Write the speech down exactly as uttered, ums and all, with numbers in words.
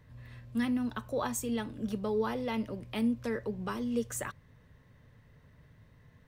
nganong ako silang gibawalan og enter og balik sa